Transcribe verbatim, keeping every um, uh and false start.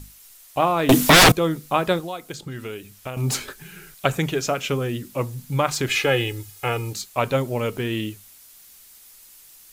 I, I don't I don't like this movie, and I think it's actually a massive shame, and I don't want to be